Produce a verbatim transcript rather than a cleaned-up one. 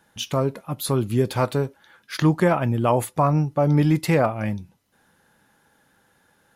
Anstalt absolviert hatte, schlug er eine Laufbahn beim Militär ein.